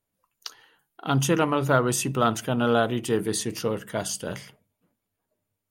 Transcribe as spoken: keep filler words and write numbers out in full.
Antur aml ddewis i blant gan Eleri Davies yw Troi'r Castell.